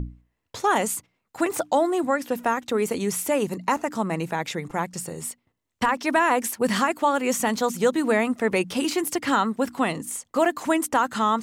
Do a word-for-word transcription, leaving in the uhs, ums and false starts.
Plus, Quince only works with factories that use safe and ethical manufacturing practices. Pack your bags with high-quality essentials you'll be wearing for vacations to come with Quince. Go to quince dot com